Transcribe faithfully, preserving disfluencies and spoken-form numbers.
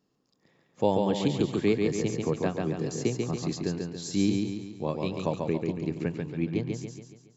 For a machine to create the same product with the same consistency while incorporating different ingredients,